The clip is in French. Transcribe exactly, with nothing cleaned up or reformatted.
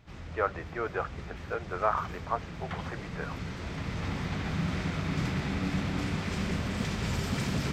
Thiold et Theodore Kittelson devinrent les principaux contributeurs.